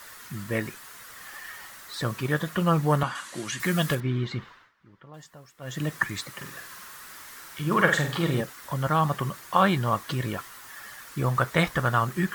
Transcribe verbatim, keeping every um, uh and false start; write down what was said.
veli. Se on kirjoitettu noin vuonna kuusikymmentäviisi juutalaistaustaisille kristityille. Juudeksen kirje on Raamatun ainoa kirja, jonka tehtävänä on